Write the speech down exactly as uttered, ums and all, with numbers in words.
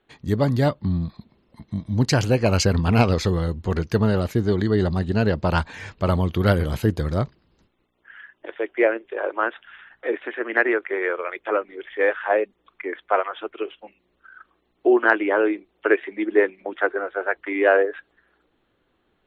Llevan ya mmm, muchas décadas hermanados por el tema del aceite de oliva y la maquinaria para, para molturar el aceite, ¿verdad? Efectivamente. Además, este seminario que organiza la Universidad de Jaén, que es para nosotros un, un aliado imprescindible en muchas de nuestras actividades,